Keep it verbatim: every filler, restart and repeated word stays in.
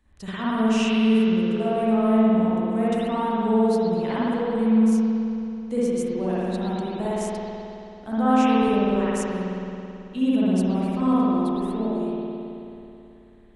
To hammer a sheaf from the glowing iron while the red fire roars and the anvil rings, this is the work that I do best, and I shall be a blacksmith, even as my father was before me.